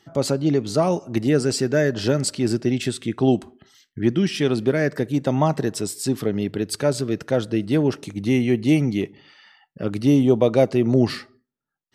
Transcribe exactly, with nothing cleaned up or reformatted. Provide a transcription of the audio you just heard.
Посадили в зал, где заседает женский эзотерический клуб. Ведущий разбирает какие-то матрицы с цифрами и предсказывает каждой девушке, где ее деньги, где ее богатый муж.